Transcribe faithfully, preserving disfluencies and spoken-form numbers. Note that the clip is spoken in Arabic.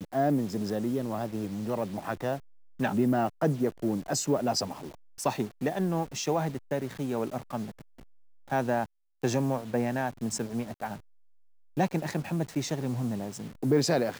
آمن زلزاليا، وهذه مجرد محاكاة نعم. لما قد يكون أسوأ لا سمح الله. صحيح، لأنه الشواهد التاريخية والأرقام هذا تجمع بيانات من سبعمائة عام. لكن أخي محمد في شغلة مهمة لازم، وبرسالة أخي